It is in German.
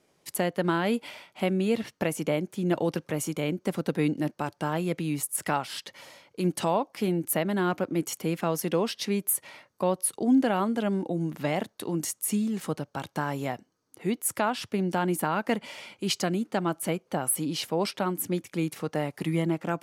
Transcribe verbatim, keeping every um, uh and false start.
fünfzehnten Mai haben wir Präsidentinnen oder Präsidenten der Bündner Parteien bei uns zu Gast. Im Talk in Zusammenarbeit mit T V Südostschweiz geht es unter anderem um Wert und Ziel der Parteien. Heute zu Gast beim Dani Sager ist Anita Mazzetta. Sie ist Vorstandsmitglied der Grünen Graubünden.